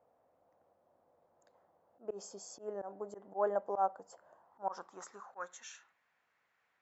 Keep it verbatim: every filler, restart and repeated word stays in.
бейся сильно будет больно плакать может если хочешь